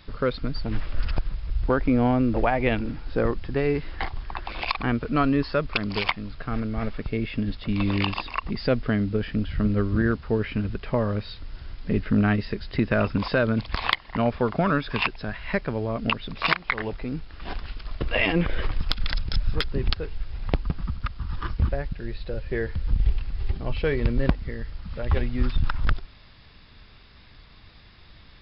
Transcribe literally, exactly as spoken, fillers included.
For Christmas, I'm working on the wagon. So today I'm putting on new subframe bushings. Common modification is to use the subframe bushings from the rear portion of the Taurus, made from ninety-six two thousand seven, in all four corners, because it's a heck of a lot more substantial looking than what they put factory stuff here. I'll show you in a minute here, but I got to use